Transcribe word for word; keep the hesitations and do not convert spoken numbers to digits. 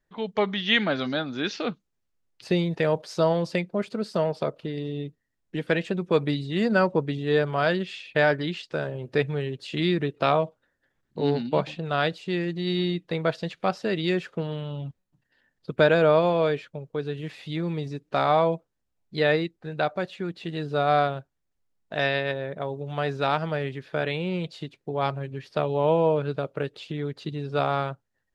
Com o P U B G, mais ou menos, isso? Sim, tem a opção sem construção, só que diferente do P U B G, né? O P U B G é mais realista em termos de tiro e tal. O Uhum. Fortnite, ele tem bastante parcerias com super-heróis, com coisas de filmes e tal. E aí dá pra te utilizar é, algumas armas diferentes, tipo armas do Star Wars, dá pra te utilizar.